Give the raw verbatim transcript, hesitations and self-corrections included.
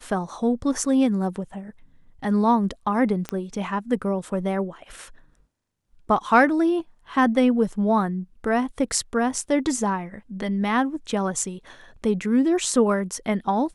fell hopelessly in love with her and longed ardently to have the girl for their wife. But hardly had they with one breath expressed their desire than, mad with jealousy, they drew their swords and all